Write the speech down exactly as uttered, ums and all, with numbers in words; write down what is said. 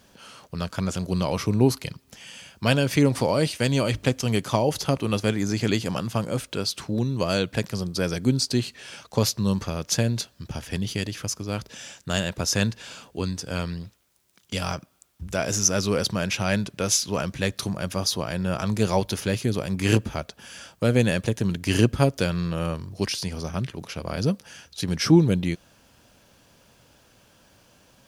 Und dann kann das im Grunde auch schon losgehen. Meine Empfehlung für euch, wenn ihr euch Plättchen gekauft habt, und das werdet ihr sicherlich am Anfang öfters tun, weil Plättchen sind sehr, sehr günstig, kosten nur ein paar Cent, ein paar Pfennig hätte ich fast gesagt, nein, ein paar Cent. Und ähm, ja, da ist es also erstmal entscheidend, dass so ein Plektrum einfach so eine angeraute Fläche, so einen Grip hat. Weil wenn ihr ein Plektrum mit Grip hat, dann äh, rutscht es nicht aus der Hand, logischerweise. So wie mit Schuhen, wenn die